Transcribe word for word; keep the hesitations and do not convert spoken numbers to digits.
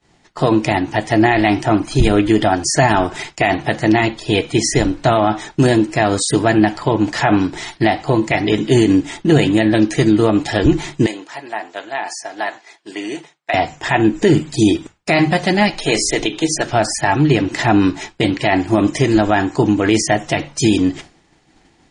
โครงการพัฒนาแหล่งท่องเที่ยวอยู่ดอนซาวการพัฒนาเขตที่เสื่อมต่อเมืองเก่าสุวรรณคมคำและโครงการอื่นๆด้วยเงินลงทุนรวมถึง หนึ่งพัน ล้านดอลลาร์สหรัฐหรือ แปดพัน ตื้อกีบการพัฒนาเขตเศรษฐกิจเฉพาะสามเหลี่ยมคำเป็นการร่วมทุนระหว่างกลุ่มบริษัทจากจีน